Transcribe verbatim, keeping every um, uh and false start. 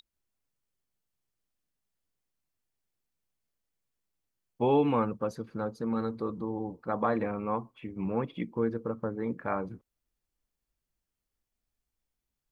Pô, mano, passei o final de semana todo trabalhando, ó. Tive um monte de coisa pra fazer em casa.